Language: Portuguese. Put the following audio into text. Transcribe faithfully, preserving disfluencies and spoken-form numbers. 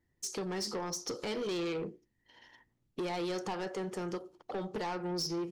que eu mais gosto é ler. E aí eu tava tentando comprar alguns livros